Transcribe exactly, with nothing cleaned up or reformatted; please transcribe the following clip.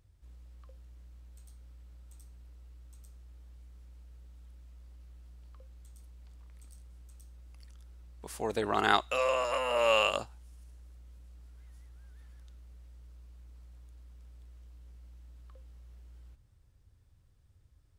before they run out. Ugh.